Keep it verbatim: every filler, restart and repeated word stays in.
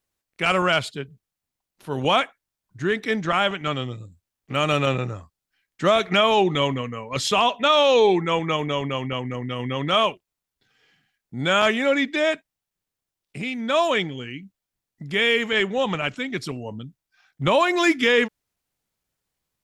got arrested for what? Drinking, driving? No, no, no, no. No, no, no, no, no. Drug? No, no, no, no. Assault? No, no, no, no, no, no, no, no, no, no. No, you know what he did? He knowingly gave a woman, I think it's a woman, knowingly gave